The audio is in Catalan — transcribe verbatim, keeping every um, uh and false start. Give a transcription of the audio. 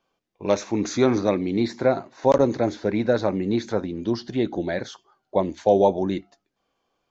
Les funcions del ministre foren transferides al Ministre d'Indústria i Comerç quan fou abolit.